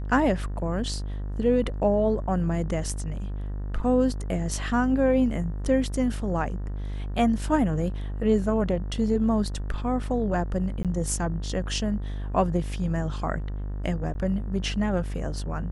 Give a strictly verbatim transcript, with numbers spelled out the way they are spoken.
I, of course, threw it all on my destiny, posed as hungering and thirsting for light, and finally resorted to the most powerful weapon in the subjection of the female heart, a weapon which never fails one,